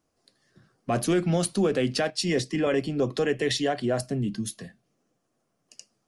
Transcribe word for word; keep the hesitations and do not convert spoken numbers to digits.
Batzuek moztu eta itsatsi estiloarekin doktore tesiak idazten dituzte.